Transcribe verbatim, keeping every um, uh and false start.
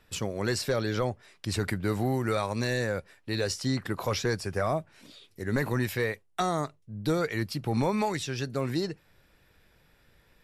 On laisse faire les gens qui s'occupent de vous, le harnais, euh, l'élastique, le crochet, et cetera. Et le mec, on lui fait un, deux, et le type, au moment où il se jette dans le vide,